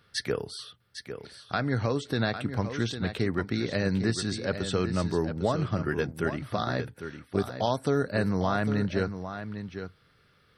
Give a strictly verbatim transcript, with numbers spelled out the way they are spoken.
skills. Skills. I'm your host and acupuncturist, McKay Rippey, and this is episode number one hundred thirty-five with author and Lyme Ninja